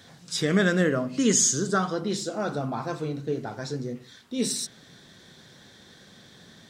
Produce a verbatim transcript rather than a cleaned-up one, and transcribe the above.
前面的内容，第十章和第十二章马太福音可以打开圣经。第十